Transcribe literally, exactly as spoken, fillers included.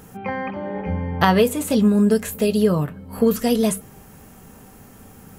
A veces el mundo exterior juzga y lastima